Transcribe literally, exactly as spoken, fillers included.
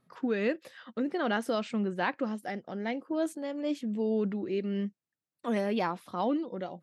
Cool. Und genau, da hast du auch schon gesagt, du hast einen Onlinekurs nämlich, wo du eben, äh, ja, Frauen oder auch